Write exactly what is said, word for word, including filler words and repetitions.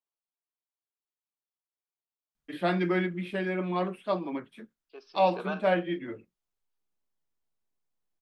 E sen de böyle bir şeylere maruz kalmamak için Kesinlikle altını ben tercih ediyorsun.